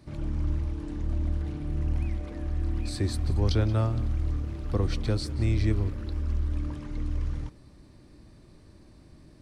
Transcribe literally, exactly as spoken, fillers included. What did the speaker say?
Jsi stvořena pro šťastný život.